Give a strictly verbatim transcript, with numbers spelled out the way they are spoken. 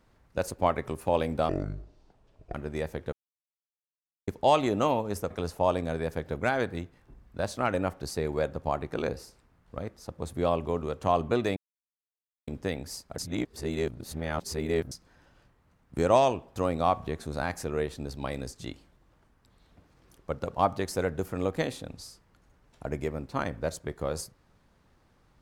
That's a particle falling down under the effect of gravity. If all you know is the particle is falling under the effect of gravity, that's not enough to say where the particle is, right? Suppose we all go to a tall building, things, we're all throwing objects whose acceleration is minus g. But the objects are at different locations at a given time. That's because